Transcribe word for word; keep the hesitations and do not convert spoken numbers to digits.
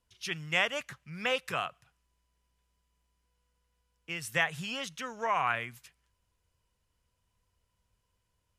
genetic makeup is that he is derived